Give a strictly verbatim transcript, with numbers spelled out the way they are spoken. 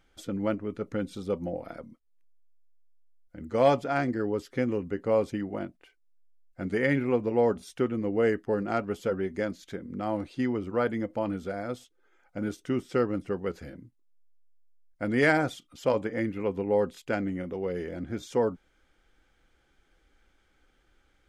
and went with the princes of Moab. And God's anger was kindled because he went. And the angel of the Lord stood in the way for an adversary against him. Now he was riding upon his ass, and his two servants were with him. And the ass saw the angel of the Lord standing in the way, and his sword